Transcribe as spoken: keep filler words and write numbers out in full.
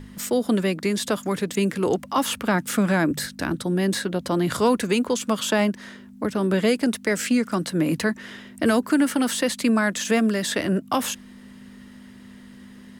Volgende week dinsdag wordt het winkelen op afspraak verruimd. Het aantal mensen dat dan in grote winkels mag zijn, wordt dan berekend per vierkante meter. En ook kunnen vanaf zestien maart zwemlessen en af...